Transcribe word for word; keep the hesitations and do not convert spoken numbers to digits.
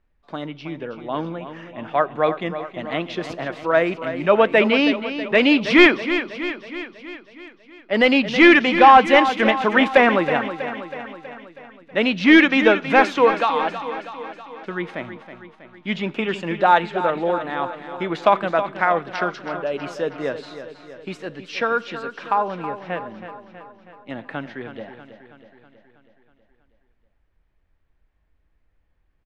planted you that are lonely and heartbroken and anxious and afraid. And you know what they need? They need you. And they need you to be God's instrument to refamily them. They need you to be the vessel of God to refamily. Eugene Peterson, who died, he's with our Lord now. He was talking about the power of the church one day, and he said this. He said, the church is a colony of heaven in a country of death.